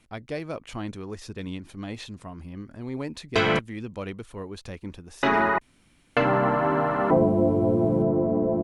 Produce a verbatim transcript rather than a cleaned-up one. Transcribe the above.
I gave up trying to elicit any information from him, and we went together to view the body before it was taken to the scene.